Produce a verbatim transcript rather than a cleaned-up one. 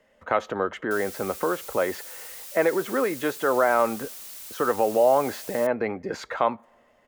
customer experience in the first place. And it was really just around sort of a long-standing discomfort